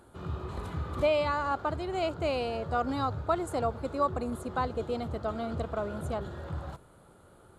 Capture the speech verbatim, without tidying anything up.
De, a, a partir de este torneo, ¿cuál es el objetivo principal que tiene este torneo interprovincial?